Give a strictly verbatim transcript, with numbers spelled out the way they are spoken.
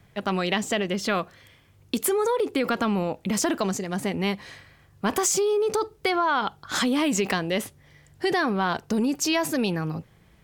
方もいらっしゃるでしょう。いつも通りっていう方もいらっしゃるかもしれませんね。私にとっては早い時間です。普段は土日休みなの